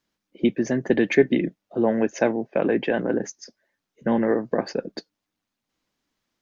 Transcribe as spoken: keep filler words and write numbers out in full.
He presented a tribute, along with several fellow journalists, in honor of Rosset.